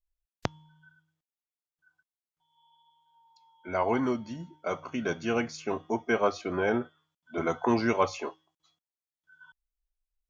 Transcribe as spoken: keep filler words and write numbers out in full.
La Renaudie a pris la direction opérationnelle de la conjuration.